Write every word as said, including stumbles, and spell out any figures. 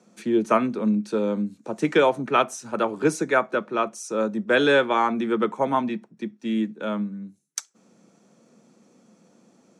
viel Sand und ähm, Partikel auf dem Platz, hat auch Risse gehabt, der Platz. Äh, die Bälle waren, die wir bekommen haben, die, die, die, ähm,